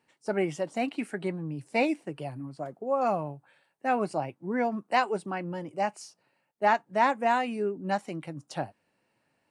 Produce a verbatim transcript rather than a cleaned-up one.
somebody said, thank you for giving me faith again. I was like, whoa, that was like real, that was my money. That's, that, that value, nothing can touch.